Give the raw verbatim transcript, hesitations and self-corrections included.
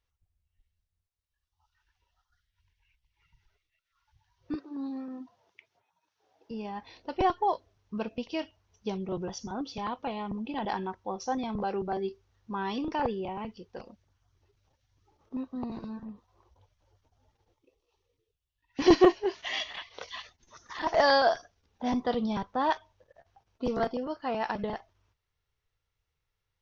Mm-mm. Iya, tapi aku berpikir jam dua belas malam siapa ya? Mungkin ada anak kosan yang baru balik main kali ya gitu. Mm-mm. Eh, dan ternyata tiba-tiba kayak ada